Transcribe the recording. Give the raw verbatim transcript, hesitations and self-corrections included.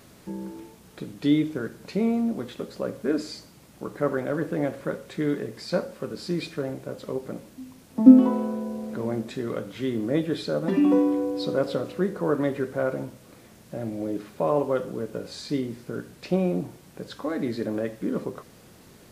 to D thirteen, which looks like this. We're covering everything on fret two except for the C string, that's open. Going to a G major seven, so that's our three chord major pattern, and we follow it with a C thirteen. That's quite easy to make, beautiful.